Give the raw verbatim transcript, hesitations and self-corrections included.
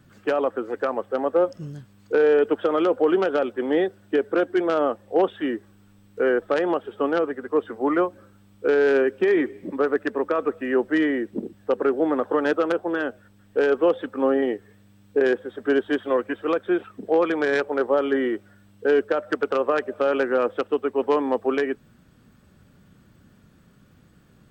και άλλα θεσμικά μας θέματα. Ναι. Ε, το ξαναλέω, πολύ μεγάλη τιμή και πρέπει να όσοι ε, θα είμαστε στο νέο Διοικητικό Συμβούλιο ε, και βέβαια και οι προκάτοχοι οι οποίοι τα προηγούμενα χρόνια ήταν έχουν ε, δώσει πνοή ε, στις υπηρεσίες συνορικής φύλαξης. Όλοι με έχουν βάλει ε, κάποιο πετραδάκι, θα έλεγα, σε αυτό το οικοδόμημα που λέγεται